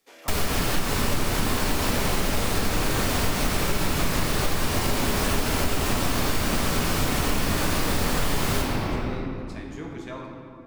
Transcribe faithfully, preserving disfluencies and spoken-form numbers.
Het zijn zulke zelden.